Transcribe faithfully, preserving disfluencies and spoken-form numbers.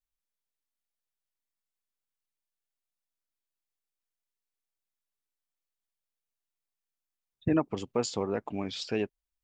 Sí, no, por supuesto, ¿verdad? Como dice usted,